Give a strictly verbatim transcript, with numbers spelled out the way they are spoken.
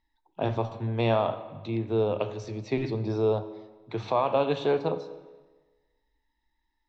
einfach mehr diese Aggressivität und diese Gefahr dargestellt hat.